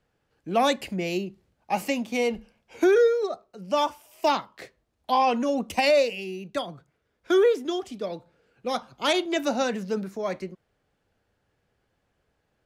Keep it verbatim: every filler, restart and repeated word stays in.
like me, are thinking, who the fuck are Naughty Dog? Who is Naughty Dog? Like, I had never heard of them before I did